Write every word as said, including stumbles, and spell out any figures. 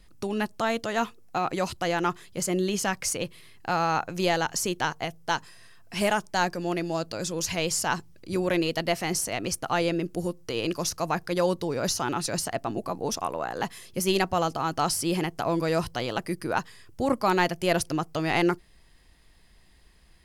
tunnetaitoja äh, johtajana ja sen lisäksi äh, vielä sitä, että herättääkö monimuotoisuus heissä juuri niitä defenssejä, mistä aiemmin puhuttiin, koska vaikka joutuu joissain asioissa epämukavuusalueelle. Ja siinä palataan taas siihen, että onko johtajilla kykyä purkaa näitä tiedostamattomia ennakkoja.